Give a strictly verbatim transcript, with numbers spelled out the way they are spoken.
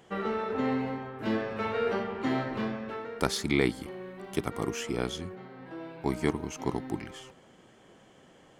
Τα συλλέγει και τα παρουσιάζει ο Γιώργος Κοροπούλης.